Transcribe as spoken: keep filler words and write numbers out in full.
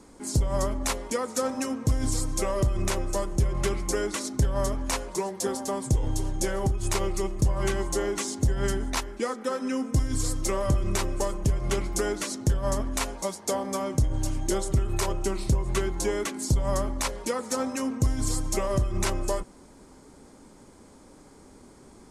Я гоню быстро, не подъедешь близко. Громкость на сто, не услышат твои виски. Я гоню быстро, не подъедешь близко. Останови, если хочешь убедиться. Я гоню быстро, не подъедешь.